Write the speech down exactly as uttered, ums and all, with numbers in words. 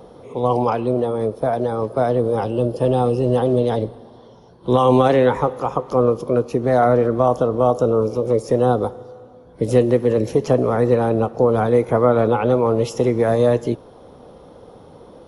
اللهم علمنا ما ينفعنا وانفعنا بما علمتنا وزدنا علما يعلم. اللهم أرنا الحق حقا وارزقنا اتباعه وأرنا الباطل باطلا وارزقنا اجتنابه وجنبنا الفتن وأعذنا أن نقول عليك ما لا نعلم ونشتري بآياتك